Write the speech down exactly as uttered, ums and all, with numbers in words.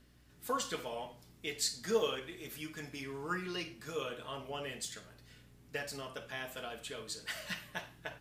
First of all, it's good if you can be really good on one instrument. That's not the path that I've chosen.